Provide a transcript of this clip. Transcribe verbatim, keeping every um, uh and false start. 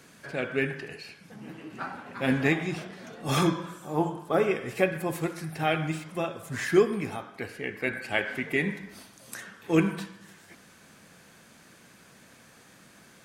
das Advent ist. Dann denke ich, oh, oh weia, ich hatte vor vierzehn Tagen nicht mal auf dem Schirm gehabt, dass die Adventzeit beginnt. Und